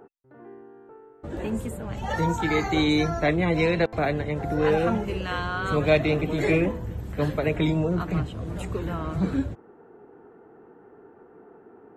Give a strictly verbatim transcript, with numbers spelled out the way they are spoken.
Thank you so much. Thank you, Kati. Tahniah je dapat anak yang kedua. Alhamdulillah. Semoga ada yang ketiga, keempat dan kelima. Masya Allah, cukup dah.